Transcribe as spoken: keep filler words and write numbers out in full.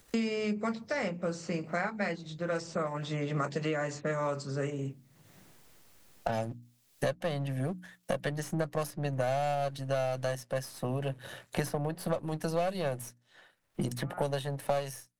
E quanto tempo, assim? Qual é a média de duração de, de materiais ferrosos aí? Ah, depende, viu? Depende assim da proximidade, da, da espessura, porque são muitos, va- muitas variantes. E tipo, quando a gente faz